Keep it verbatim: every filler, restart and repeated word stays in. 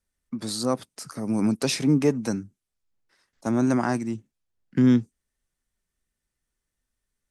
بالظبط، كانوا منتشرين جدا. تمام اللي معاك دي. امم.